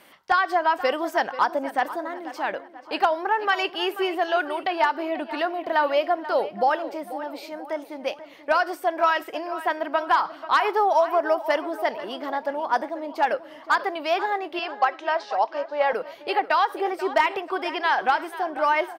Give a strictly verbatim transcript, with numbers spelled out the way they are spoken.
తాజాగా ఫెర్గుసన్ అతని సరసన నిలిచాడు. ఇక ఉమ్రాన్ మలిక్ ఈ సీజన్ లో నూట యాభై ఏడు కిలోమీటర్ల వేగంతో బౌలింగ్ చేసిన విషయం తెలిసిందే. రాజస్థాన్ రాయల్స్ ఇన్నింగ్స్ సందర్భంగా ఐదో ఓవర్ లో ఫెర్గుసన్ ఈ ఘనతను అధిగమించాడు. అతని వేగానికి బట్లర్ షాక్ అయిపోయాడు. ఇక టాస్ గెలిచి బ్యాటింగ్ కు దిగిన రాజస్థాన్ రాయల్స్